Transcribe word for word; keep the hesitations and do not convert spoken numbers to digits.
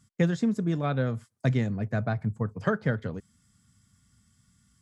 Because there seems to be a lot of, again, like that back and forth with her character.